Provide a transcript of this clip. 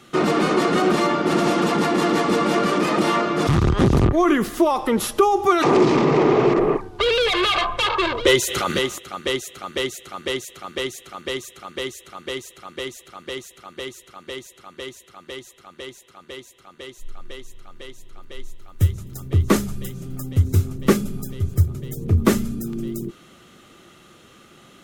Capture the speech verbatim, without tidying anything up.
What are you fucking stupid? Bass drum, bass drum, bass drum, bass drum, bass drum, bass drum, bass drum, bass drum, bass drum, bass drum, bass drum, bass drum, bass drum, bass drum, bass drum, bass drum, bass drum, bass drum, bass drum, bass drum, bass drum, bass drum, bass drum, bass drum, bass drum.